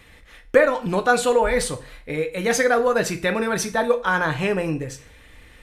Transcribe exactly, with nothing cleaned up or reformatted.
Pero no tan solo eso, eh, ella se graduó del sistema universitario Ana G. Méndez.